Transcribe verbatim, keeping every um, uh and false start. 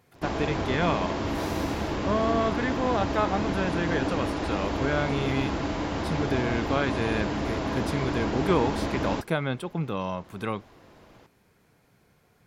부탁드릴게요. 어 그리고 아까 방금 전에 저희가 여쭤봤었죠. 고양이 친구들과 이제 그 친구들 목욕 시킬 때 어떻게 하면 조금 더 부드럽